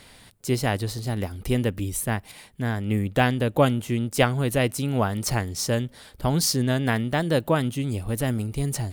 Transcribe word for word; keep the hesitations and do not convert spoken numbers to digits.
接下来就剩下两天的比赛，那女单的冠军将会在今晚产生，同时呢，男单的冠军也会在明天产